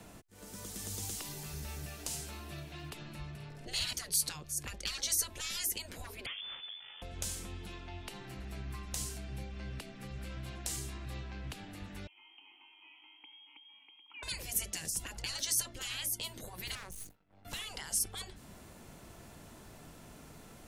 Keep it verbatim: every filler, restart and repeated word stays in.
Limited stocks at L G Supplies in Providence. Visit us at L G Supplies in Providence. Find us on